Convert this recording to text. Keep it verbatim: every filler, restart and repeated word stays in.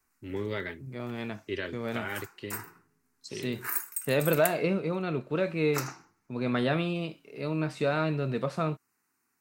Muy bacán. Qué buena, ir al qué buena. parque. Sí. sí. sí, es verdad, es, es una locura que como que Miami es una ciudad en donde pasan